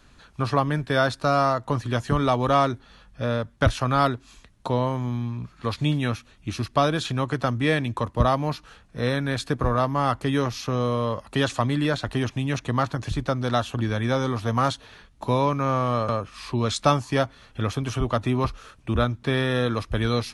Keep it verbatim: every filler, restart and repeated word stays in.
no solamente a esta conciliación laboral, eh, personal, con los niños y sus padres, sino que también incorporamos en este programa aquellos, uh, aquellas familias, aquellos niños que más necesitan de la solidaridad de los demás con uh, su estancia en los centros educativos durante los periodos